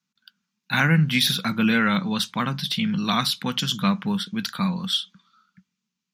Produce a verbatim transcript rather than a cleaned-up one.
Aaron Jesus Aguilera was part of the team Las Pochos Guapos with Chaos.